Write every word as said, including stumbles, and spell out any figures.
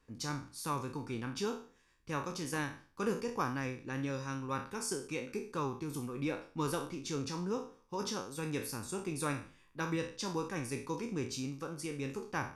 phần trăm so với cùng kỳ năm trước. Theo các chuyên gia, có được kết quả này là nhờ hàng loạt các sự kiện kích cầu tiêu dùng nội địa, mở rộng thị trường trong nước, hỗ trợ doanh nghiệp sản xuất kinh doanh, đặc biệt trong bối cảnh dịch Covid mười chín vẫn diễn biến phức tạp